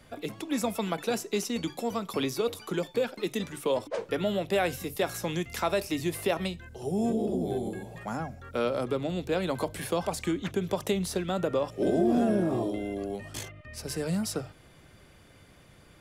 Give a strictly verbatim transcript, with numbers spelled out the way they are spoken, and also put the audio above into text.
Et tous les enfants de ma classe essayaient de convaincre les autres que leur père était le plus fort. Ben moi mon père il sait faire son nœud de cravate les yeux fermés. Oh. Wow. Euh, ben moi mon père il est encore plus fort parce qu'il peut me porter à une seule main d'abord. Oh. Ça c'est rien ça.